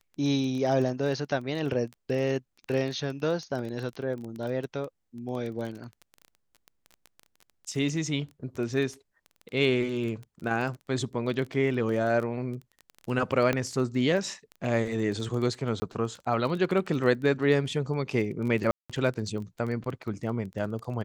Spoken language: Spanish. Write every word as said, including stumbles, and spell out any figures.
Y hablando de eso también, el Red Dead Redemption dos también es otro de mundo abierto muy bueno. Sí, sí, sí. Entonces, eh, nada, pues supongo yo que le voy a dar un, una prueba en estos días eh, de esos juegos que nosotros hablamos. Yo creo que el Red Dead Redemption como que me llama mucho la atención también porque últimamente ando como